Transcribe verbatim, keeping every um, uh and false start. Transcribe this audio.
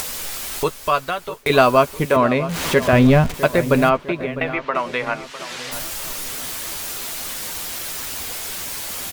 ਉਤਪਾਦਾਂ ਤੋਂ ਇਲਾਵਾ ਖਿਡੌਣੇ, ਚਟਾਈਆਂ ਅਤੇ ਬਨਾਵਟੀ ਗਹਿਣੇ ਵੀ ਬਣਾਉਂਦੇ ਹਨ।